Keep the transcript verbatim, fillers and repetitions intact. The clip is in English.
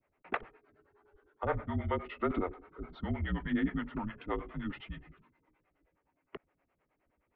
I'll do much better, and soon you'll be able to return to your sheep.